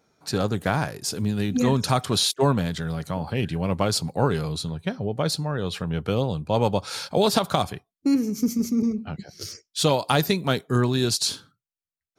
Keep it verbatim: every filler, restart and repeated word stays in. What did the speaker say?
to other guys. I mean, they'd yeah. go and talk to a store manager like, oh, hey, do you want to buy some Oreos? And like, yeah, we'll buy some Oreos from you, Bill, and blah, blah, blah. Oh, well, let's have coffee. Okay. So I think my earliest